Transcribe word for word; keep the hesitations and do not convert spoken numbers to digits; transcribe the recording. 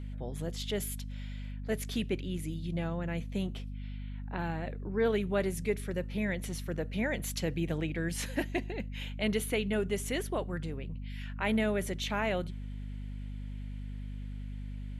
Let's just, let's keep it easy, you know, and I think uh, really what is good for the parents is for the parents to be the leaders and to say, no, this is what we're doing. I know as a child,